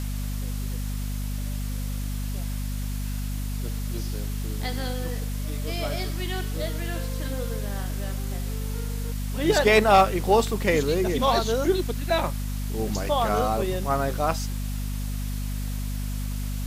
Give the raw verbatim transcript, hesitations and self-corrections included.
Just, uh, altså, et, et minut, et minut tillid vil være plads. Vi skal ind og i gruslokalet, ikke? Nå, jeg spytter på det der. Oh my god, brænder i resten.